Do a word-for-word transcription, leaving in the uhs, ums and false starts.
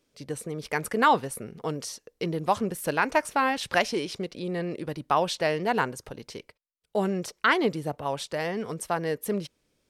die das nämlich ganz genau wissen. Und in den Wochen bis zur Landtagswahl spreche ich mit ihnen über die Baustellen der Landespolitik. Und eine dieser Baustellen, und zwar eine ziemlich